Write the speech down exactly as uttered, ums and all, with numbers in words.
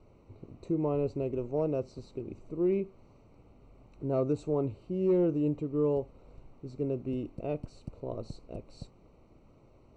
two minus negative one, that's just going to be three. Now this one here, the integral is going to be x plus x